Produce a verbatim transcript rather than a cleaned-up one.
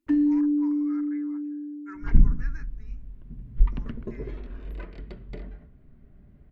corto arriba. Pero me acordé de ti porque